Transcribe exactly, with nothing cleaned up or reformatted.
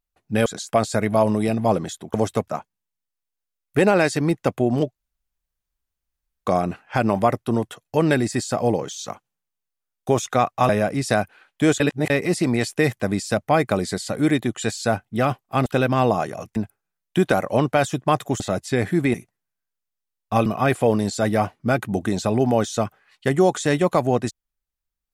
Panssarivaunujen valmistustovostota. Venäläisen mittapuun mukaan hän on varttunut onnellisissa oloissa, koska ala ja isä työskentelee esimiestehtävissä paikallisessa yrityksessä ja antelemaan laajalti. Tytär on päässyt matkustamaan hyvin Aln iPhoneinsa ja MacBookinsa lumoissa ja juoksee joka vuotis